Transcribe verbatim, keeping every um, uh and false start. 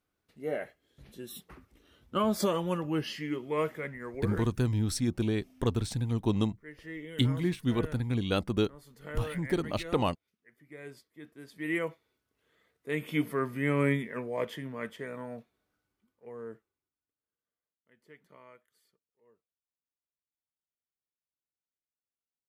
yeah, just... Also, I want to wish you luck on your work. പുറത്തെ മ്യൂസിയത്തിലെ പ്രദർശനങ്ങൾക്കൊന്നും English വിവർത്തനങ്ങളില്ലാത്തത് ഭയങ്കര നഷ്ടമാണ്. If you guys get this video, thank you for viewing and watching my channel or my TikToks or